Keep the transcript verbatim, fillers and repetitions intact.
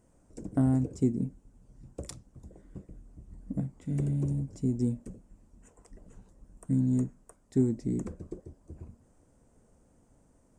మంచిది మంచిది మంచిది